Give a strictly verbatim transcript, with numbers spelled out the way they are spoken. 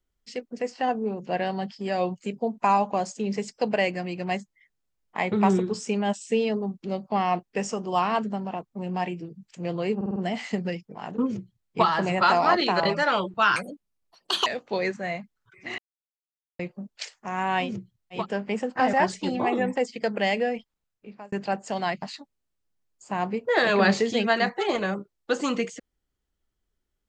Tipo, não sei se você já viu o dorama aqui, ó, tipo um palco assim, não sei se fica brega, amiga, mas aí passa por Uhum. cima assim, no, no- com a pessoa do lado, namorado, com o meu marido, meu noivo, né? Noivo do lado, Uhum. e Quase, comendo até quase o marido, Natal. ainda não, quase. É, pois é. Ai, Uhum. aí Qua- tô pensando em Ah, fazer eu acho que é assim, mas eu bom. não sei se fica brega e e fazer tradicional, eu acho, sabe? Não, eu Fica muito acho que vale a exemplo. pena. Tipo assim, tem que ser